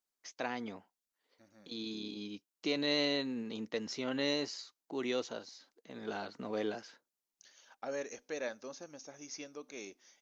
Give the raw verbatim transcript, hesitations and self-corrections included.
extraño Ujú. y tienen intenciones curiosas en las novelas. A ver, espera, entonces me estás diciendo que